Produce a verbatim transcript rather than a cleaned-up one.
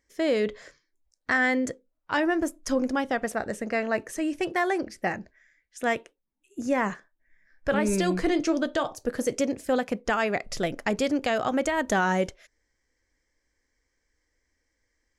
food. And I remember talking to my therapist about this and going like, so you think they're linked then? She's like, yeah. But mm. I still couldn't draw the dots because it didn't feel like a direct link. I didn't go, oh, my dad died.